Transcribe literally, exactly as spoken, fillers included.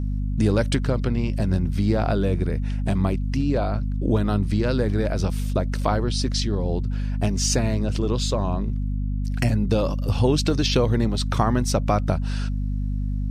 the electric company, and then Via Alegre. And my tia went on Via Alegre as a like five or six year old and sang a little song. And the host of the show, her name was Carmen Zapata.